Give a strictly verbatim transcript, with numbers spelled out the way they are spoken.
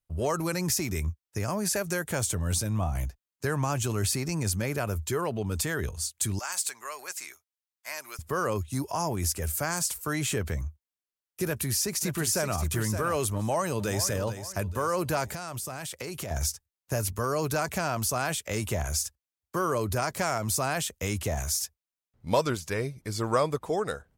Award-winning seating, they always have their customers in mind. Their modular seating is made out of durable materials to last and grow with you. And with Burrow, you always get fast, free shipping. Get up to sixty percent off during Burrow's Memorial Day sale at burrow.com slash ACAST. That's burrow.com slash ACAST. burrow.com slash ACAST. Mother's Day is around the corner.